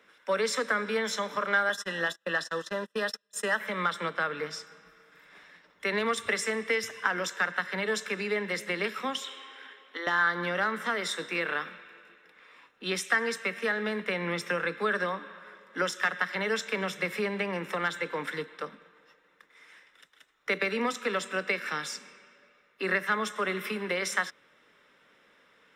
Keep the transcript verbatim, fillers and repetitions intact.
Por eso también son jornadas en las que las ausencias se hacen más notables. Tenemos presentes a los cartageneros que viven desde lejos la añoranza de su tierra. Y están especialmente en nuestro recuerdo los cartageneros que nos defienden en zonas de conflicto. Te pedimos que los protejas y rezamos por el fin de esas